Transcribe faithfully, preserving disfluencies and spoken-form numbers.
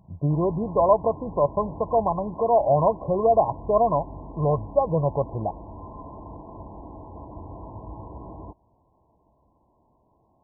ବିରୋଧୀ ଦଳ ପ୍ରତି ପ୍ରଶଂସକମାନଙ୍କର ଅଣଖେଳୁଆଡ଼ ଆଚରଣ ଲଜ୍ଜାଜନକ ଥିଲା।